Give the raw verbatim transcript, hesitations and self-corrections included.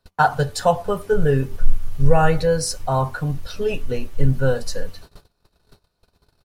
At the top of the loop, riders are completely inverted.